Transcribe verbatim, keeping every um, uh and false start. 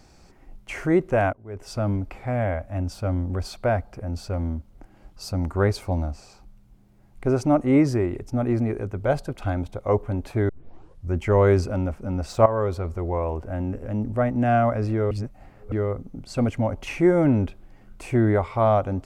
treat that with some care and some respect and some some gracefulness. Because it's not easy, it's not easy at the best of times to open to the joys and the, and the sorrows of the world. And, and right now, as you're, you're so much more attuned to your heart and